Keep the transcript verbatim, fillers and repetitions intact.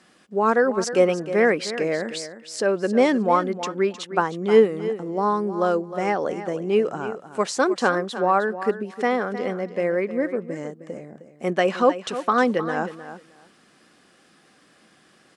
Water was getting very scarce, so the men wanted to reach by noon a long, low valley they knew of, for sometimes water could be found in a buried riverbed there, and they hoped to find enough